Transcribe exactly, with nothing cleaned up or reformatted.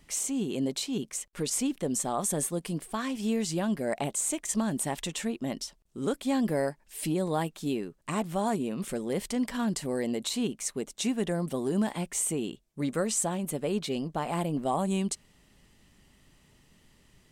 C in the cheeks perceived themselves as looking five years younger at six months after treatment. Look younger, feel like you. Add volume for lift and contour in the cheeks with Juvederm Voluma X C. Reverse signs of aging by adding volume to